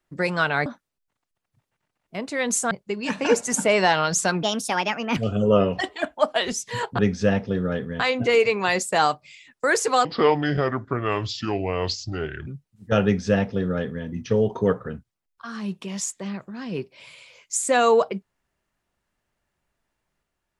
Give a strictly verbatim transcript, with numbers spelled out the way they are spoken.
bring on our enter and sign. They, they used to say that on some game show. I don't remember. Oh, hello. It was. That's exactly right, Randy. I'm dating myself. First of all, tell me how to pronounce your last name. You got it exactly right, Randy. Joel Corcoran. I guessed that right. So